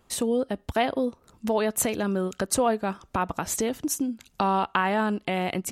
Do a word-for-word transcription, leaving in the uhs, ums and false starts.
episode af Brevet, hvor jeg taler med retoriker Barbara Steffensen og ejeren af